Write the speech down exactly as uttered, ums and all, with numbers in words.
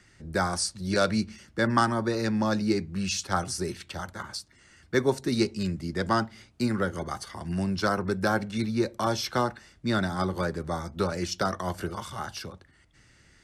دستیابی به منابع مالی بیشتر ذیل کرده است. به گفته این دیدبان، این رقابت‌ها منجر به درگیری آشکار میان القاعده و داعش در آفریقا خواهد شد.